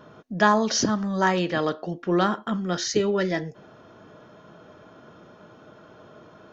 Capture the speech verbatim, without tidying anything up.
Dalt s'enlaira la cúpula amb la seua llanterna.